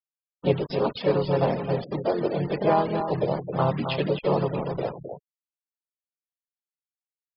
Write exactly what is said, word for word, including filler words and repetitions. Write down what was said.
Je to cíle přirozené, ale vstupem do integrálního obrazce má být čidlo toho nového obrazu.